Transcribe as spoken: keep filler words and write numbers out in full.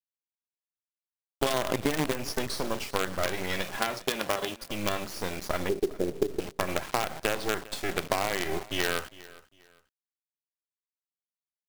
Well, again, Vince, thanks so much for inviting me. And it has been about eighteen months since I made the transition from the hot desert to the bayou here.